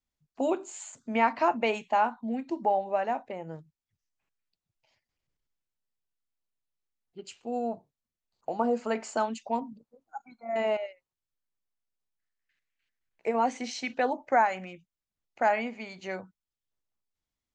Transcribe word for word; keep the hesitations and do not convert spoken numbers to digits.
Puts, me acabei, tá? Muito bom, vale a pena. É tipo uma reflexão de quando é, eu assisti pelo Prime, Prime Video.